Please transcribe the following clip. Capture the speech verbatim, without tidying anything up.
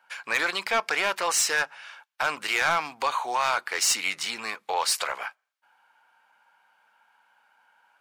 Наверняка прятался Андриам Бахуака середины острова.